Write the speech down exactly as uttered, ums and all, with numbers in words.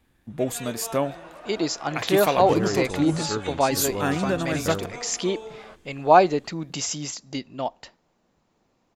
bolsonaristão. It is unclear how exactly the supervisor in front managed to escape and why the two deceased did not.